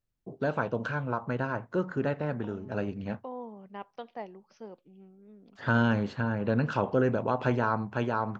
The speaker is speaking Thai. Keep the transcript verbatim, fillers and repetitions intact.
และฝ่ายตรงข้ามรับไม่ได้ก็คือได้แต้มไปเลยอะไรอย่างเงี้ย โอ้นับตั้งแต่ลูกเสิร์ฟอืมใช่ใช่ดังนั้นเขาก็เลยแบบว่าพยายามพยายาม